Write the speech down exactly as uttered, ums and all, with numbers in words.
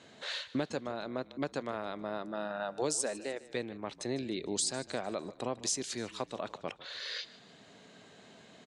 متى ما مت- متى ما ما, ما بوزع اللعب بين مارتينيلي وساكا على الاطراف بصير فيه الخطر اكبر.